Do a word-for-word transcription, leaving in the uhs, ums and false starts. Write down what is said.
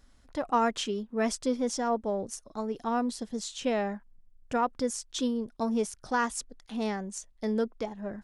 Doctor Archie rested his elbows on the arms of his chair, dropped his chin on his clasped hands, and looked at her.